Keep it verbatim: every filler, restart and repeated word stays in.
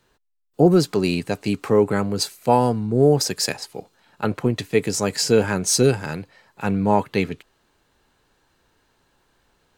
Others believe that the program was far more successful and point to figures like Sirhan Sirhan and Mark David.